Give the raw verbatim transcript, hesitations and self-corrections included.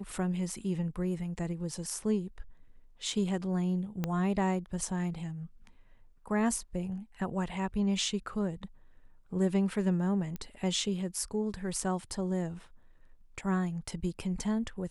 from his even breathing that he was asleep, she had lain wide-eyed beside him, grasping at what happiness she could, living for the moment as she had schooled herself to live, trying to be content with